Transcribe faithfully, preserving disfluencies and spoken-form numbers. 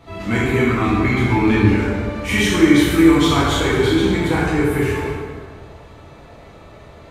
Make him an unbeatable ninja. Shisui's free on-site status isn't exactly official.